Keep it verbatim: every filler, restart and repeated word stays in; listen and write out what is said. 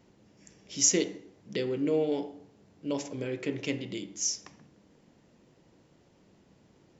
he said there were no North American candidates